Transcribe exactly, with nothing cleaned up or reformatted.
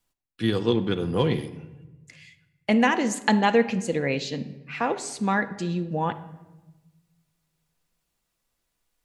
be a little bit annoying. And that is another consideration. How smart do you want